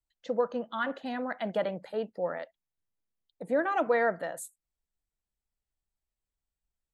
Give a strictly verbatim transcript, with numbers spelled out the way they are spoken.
to working on camera and getting paid for it. If you're not aware of this,